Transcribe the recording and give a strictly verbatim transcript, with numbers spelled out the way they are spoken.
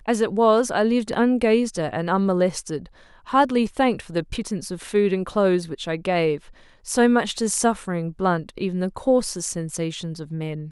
As it was, I lived ungazed at and unmolested, hardly thanked for the pittance of food and clothes which I gave. So much does suffering blunt even the coarsest sensations of men.